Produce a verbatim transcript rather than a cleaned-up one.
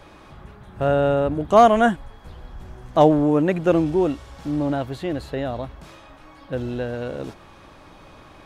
مقارنة أو نقدر نقول منافسين السيارة